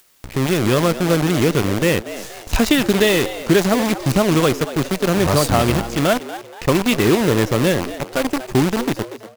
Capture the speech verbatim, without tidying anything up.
굉장히 위험한 순간들이 이어졌는데 사실 근데 그래서 한국이 부상 우려가 있었고 실제로 한 명 부상 당하긴 했지만 경기 내용 면에서는 약간 좀 좋은 점도 있었고